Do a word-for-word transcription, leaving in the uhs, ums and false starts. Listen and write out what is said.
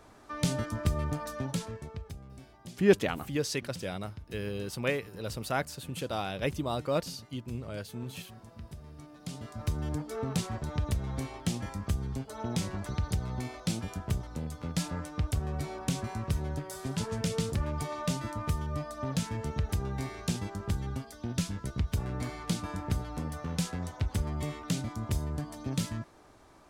Fire stjerner. Fire sikre stjerner. Øh, som, regel, eller som sagt, så synes jeg, der er rigtig meget godt i den, og jeg synes...